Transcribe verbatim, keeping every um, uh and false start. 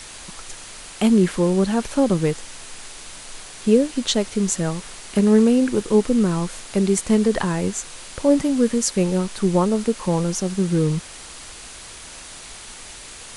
What any fool would have thought of it? Here he checked himself, and remained with open mouth and distended eyes, pointing with his finger to one of the corners of the room.